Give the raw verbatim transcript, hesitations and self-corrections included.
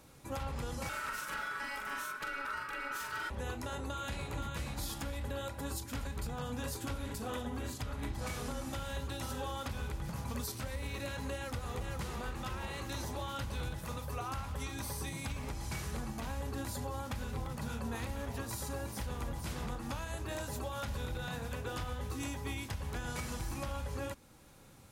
Problem. Then my mind straighten up this crooked tongue, this crooked tongue, this crooked tongue. My mind has wandered from the straight and narrow. My mind has wandered from the flock you see. My mind has wandered, the man just said so. My mind has wandered, I had it on T V and the flock.